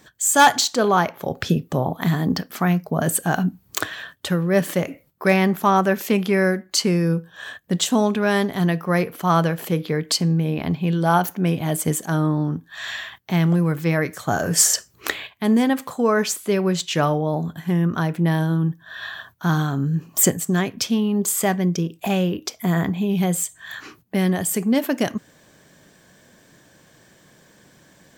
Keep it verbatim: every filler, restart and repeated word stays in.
Such delightful people. And Frank was a terrific grandfather figure to the children and a great father figure to me. And he loved me as his own. And we were very close. And then, of course, there was Joel, whom I've known um, since nineteen seventy-eight. And he has been a significant